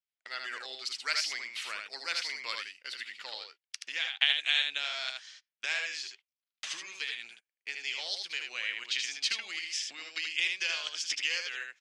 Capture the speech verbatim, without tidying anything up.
and I'm your oldest wrestling friend, or wrestling buddy, as we can call it. Yeah, and, and uh, that is proven in the ultimate way, which is in two weeks, we will be in Dallas together